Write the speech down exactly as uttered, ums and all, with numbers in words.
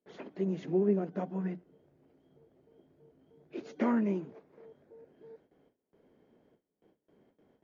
Something is moving on top of it. It's turning.